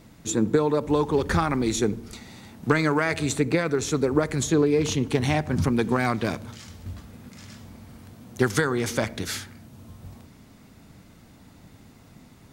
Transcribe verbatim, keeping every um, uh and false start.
and build up local economies and bring Iraqis together so that reconciliation can happen from the ground up. They're very effective.